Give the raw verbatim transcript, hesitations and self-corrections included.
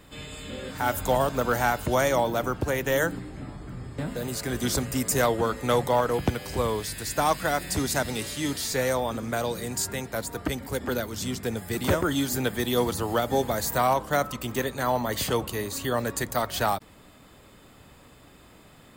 Half guard, lever halfway, all lever play there. Yeah. Then he's going to do some detail work, no guard, open to close. The Stylecraft two is having a huge sale on the Metal Instinct. That's the pink clipper that was used in the video. The clipper used in the video was the Rebel by Stylecraft. You can get it now on my showcase here on the TikTok shop.